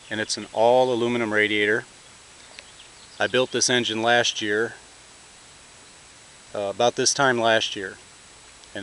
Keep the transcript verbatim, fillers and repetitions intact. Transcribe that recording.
and it's an all aluminum radiator. I built this engine last year, uh, about this time last year.